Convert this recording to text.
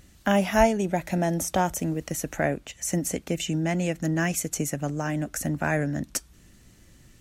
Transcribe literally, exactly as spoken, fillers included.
I highly recommend starting with this approach since it gives you many of the niceties of a Linux environment.